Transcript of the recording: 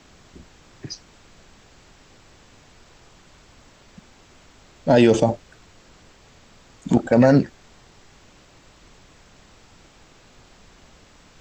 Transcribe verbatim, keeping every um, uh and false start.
ايوه فاهم. وكمان